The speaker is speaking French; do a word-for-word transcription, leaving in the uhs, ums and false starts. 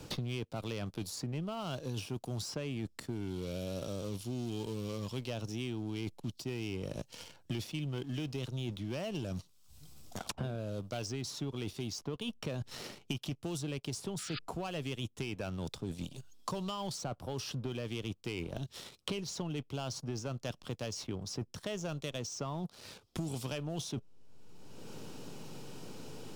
continuer à parler un peu de cinéma, je conseille que euh, vous euh, regardiez ou écoutez euh, le film Le Dernier Duel, euh, basé sur les faits historiques, et qui pose la question, c'est quoi la vérité dans notre vie ? Comment on s'approche de la vérité, hein? Quelles sont les places des interprétations ? C'est très intéressant pour vraiment se